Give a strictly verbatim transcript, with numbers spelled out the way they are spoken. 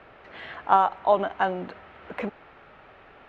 uh, on and